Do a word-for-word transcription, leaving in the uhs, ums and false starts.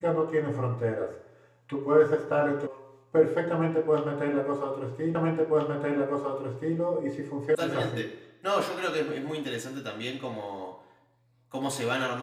ya no tiene fronteras. Tú puedes estar, tú perfectamente puedes meter la cosa a otro estilo, perfectamente puedes meter la cosa a otro estilo y si funciona. Totalmente. No, yo creo que es muy interesante también cómo, cómo se van armando